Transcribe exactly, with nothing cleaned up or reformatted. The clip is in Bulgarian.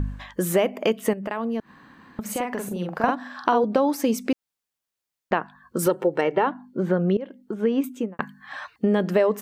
Z е централният на всяка снимка, а отдолу се изписва за победа, за мир, за истина. На две от